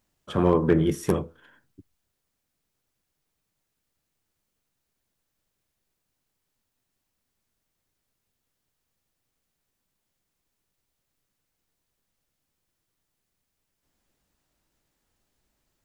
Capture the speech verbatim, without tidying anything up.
Facciamo benissimo.